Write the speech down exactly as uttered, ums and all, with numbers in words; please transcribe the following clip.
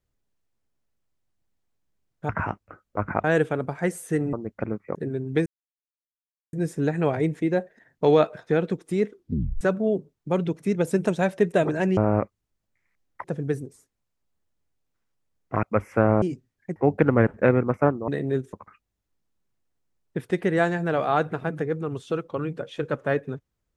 معاك حق، معاك حق. عارف أنا باحس إن نقعد نتكلم فيها. إن الbusiness اللي إحنا واقعين فيه ده هو اختياراته كتير، مكسبه برضه كتير، بس أنت مش عارف تبدأ من أنهي آه، حتّة في الbusiness. معاك بس آه، إيه حتّة ممكن لما نتقابل مثلا نقعد إن الف نفكر. تفتكر يعني إحنا لو قعدنا حتى جبنا المستشار القانوني بتاع الشركة بتاعتنا